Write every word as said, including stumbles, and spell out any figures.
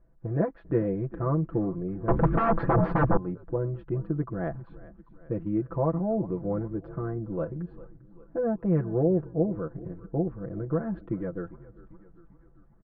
The next day, Tom told me that the fox had suddenly plunged into the grass, that he had caught hold of one of its hind legs, and that they had rolled over and over in the grass together.